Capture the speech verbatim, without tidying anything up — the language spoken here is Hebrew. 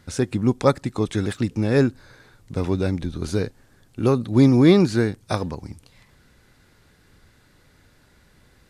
אז קיבלו פרקטיקות של איך להתנהל בעבודה עם בדידות. זה לא ווין ווין, זה ארבע ווין.